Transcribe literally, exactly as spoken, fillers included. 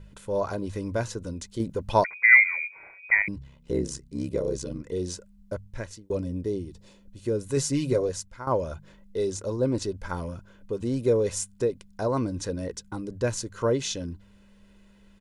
for anything better than to keep the pot. His egoism is a petty one indeed, because this egoist power is a limited power, but the egoistic element in it and the desecration